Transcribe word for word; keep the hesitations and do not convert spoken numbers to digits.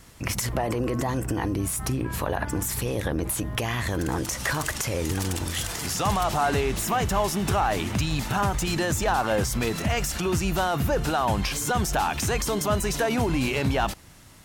Bei den Gedanken an die stilvolle Atmosphäre mit Zigarren und Cocktail-Lounge. Sommerpalais zweitausenddrei, die Party des Jahres mit exklusiver V I P-Lounge. Samstag, sechsundzwanzigster Juli im Jahr.